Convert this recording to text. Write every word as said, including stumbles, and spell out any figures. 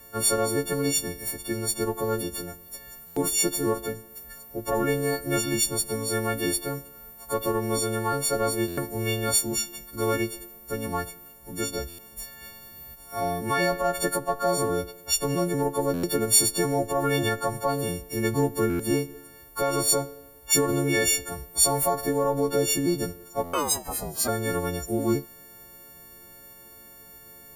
Наше развитие мысли, эффективности руководителя. Курс четвертый. Управление межличностным взаимодействием, в котором мы занимаемся развитием умения слушать, говорить, понимать, убеждать. Моя практика показывает, что многим руководителям система управления компанией или группой людей кажется черным ящиком. Сам факт его работы очевиден, а функционирование, увы,